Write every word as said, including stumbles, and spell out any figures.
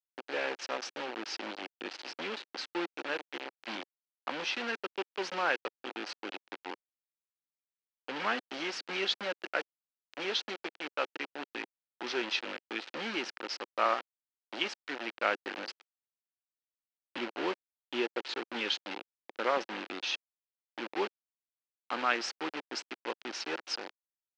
является основой семьи. То есть из нее исходит энергия любви. А мужчина это тот, кто знает, откуда исходит любовь. Понимаете, есть внешние, внешние какие-то атрибуты у женщины. То есть в ней есть красота, есть привлекательность, любовь, и это все внешние. Это разные вещи. Любовь, она исходит из теплоты сердца